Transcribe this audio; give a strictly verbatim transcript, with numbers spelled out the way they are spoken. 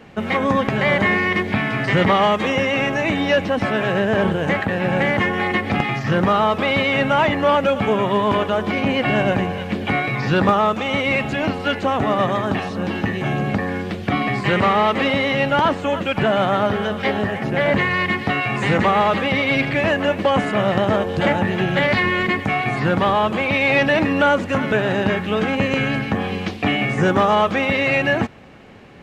زمامين يتسرق زمامين عينوان وداجيني زمامي تزتوان سلي زمامين أسود دالبت زمامي كن بصدري زمامين الناس قنبك لوي زمامين